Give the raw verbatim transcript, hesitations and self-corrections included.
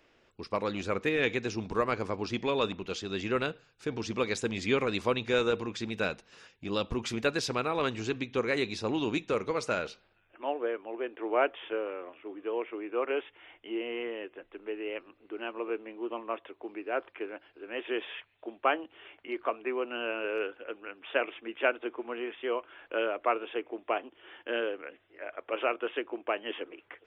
Us parla Lluís Arter, aquest és un programa que fa possible la Diputació de Girona, fent possible aquesta emissió radiofònica de proximitat. I la proximitat és setmanal amb en Josep Víctor Gai, a qui saludo. Víctor, com estàs? Molt bé, molt ben trobats, eh, els oïdors, oïdores, i també diem, donem la benvinguda al nostre convidat, que a més és company, i com diuen eh, en certs mitjans de comunicació, eh, a part de ser company, eh, a pesar de ser company, és amic.